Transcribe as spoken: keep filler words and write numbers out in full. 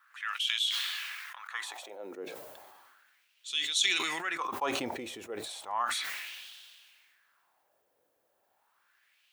clearances on the K sixteen hundred. So you can see that we've already got the biking pieces ready to start.